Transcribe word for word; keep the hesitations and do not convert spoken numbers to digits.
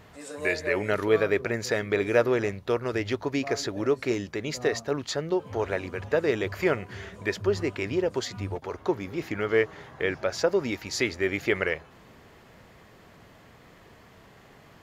Desde una rueda de prensa en Belgrado, el entorno de Djokovic aseguró que el tenista está luchando por la libertad de elección, después de que diera positivo por COVID diecinueve el pasado dieciséis de diciembre.